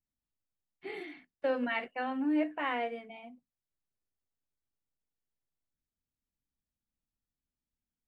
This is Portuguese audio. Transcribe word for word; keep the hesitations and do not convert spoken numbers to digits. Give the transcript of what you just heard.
Tomara que ela não repare, né?